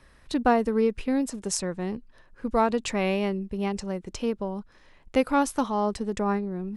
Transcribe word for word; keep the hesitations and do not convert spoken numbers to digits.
By the reappearance of the servant, who brought a tray and began to lay the table, they crossed the hall to the drawing-room,